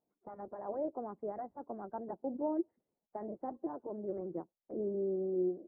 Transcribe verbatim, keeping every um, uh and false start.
tant a Paraguai com a Fiarassa com a camp de futbol, tant dissabte com diumenge. I